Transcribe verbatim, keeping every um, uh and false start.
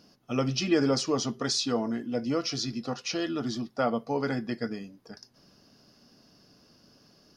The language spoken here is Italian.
Alla vigilia della sua soppressione, la diocesi di Torcello risultava povera e decadente.